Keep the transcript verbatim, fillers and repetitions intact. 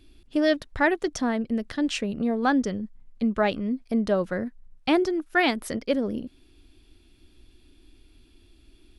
He lived part of the time in the country near London, in Brighton, in Dover, and in France and Italy.